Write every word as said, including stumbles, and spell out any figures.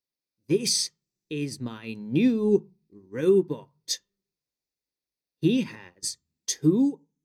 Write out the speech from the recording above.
This is my new robot. He has two